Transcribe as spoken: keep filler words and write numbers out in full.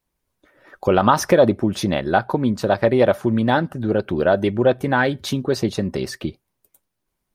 Con la maschera di Pulcinella comincia la carriera fulminante e duratura dei burattinai cinque-seicenteschi.